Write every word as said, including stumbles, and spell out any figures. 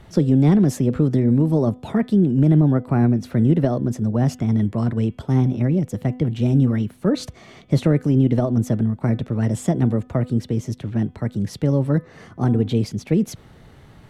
So unanimously approved the removal of parking minimum requirements for new developments in the West End and Broadway plan area. It's effective January first. Historically, new developments have been required to provide a set number of parking spaces to prevent parking spillover onto adjacent streets.